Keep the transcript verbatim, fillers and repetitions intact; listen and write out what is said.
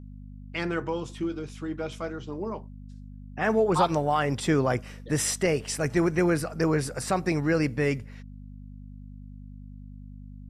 and they're both two of the three best fighters in the world. And what was on the line too, like the stakes, like there, there was there was something really big.